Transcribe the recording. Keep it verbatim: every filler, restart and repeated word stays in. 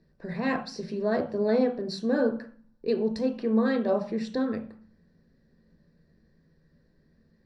Perhaps if you light the lamp and smoke, it will take your mind off your stomach.